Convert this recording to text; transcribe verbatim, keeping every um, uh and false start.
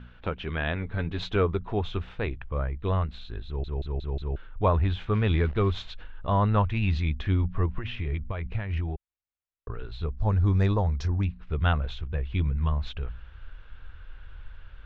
Such a man can disturb the course of fate by glances, or, or, or, or, while his familiar ghosts are not easy to propitiate by casual horrors upon whom they long to wreak the malice of their human master.